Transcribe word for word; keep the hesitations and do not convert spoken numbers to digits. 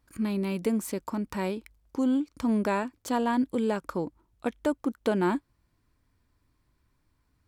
बाख्नायनाय दोंसे खन्थाइ कुल थंगा चालान उलाखौ अट्टाकुट्टनआ